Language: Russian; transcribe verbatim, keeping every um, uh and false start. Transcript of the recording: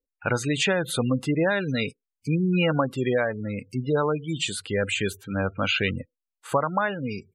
различаются материальные и нематериальные идеологические общественные отношения. Формальные